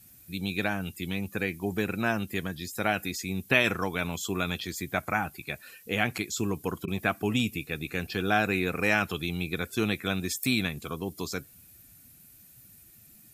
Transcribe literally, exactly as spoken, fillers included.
di migranti, mentre governanti e magistrati si interrogano sulla necessità pratica e anche sull'opportunità politica di cancellare il reato di immigrazione clandestina introdotto sette